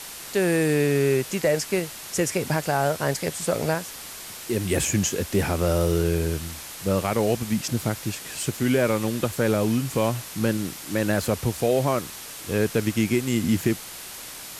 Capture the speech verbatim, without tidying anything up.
øh, de danske selskaber har klaret regnskabssæsonen, Lars? Jamen, jeg synes, at det har været, øh, været ret overbevisende, faktisk. Selvfølgelig er der nogen, der falder udenfor, men, men altså på forhånd, øh, da vi gik ind i, i feb-